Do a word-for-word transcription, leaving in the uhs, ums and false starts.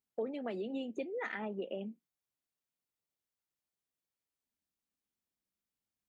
Ủa nhưng mà diễn viên chính là ai vậy em?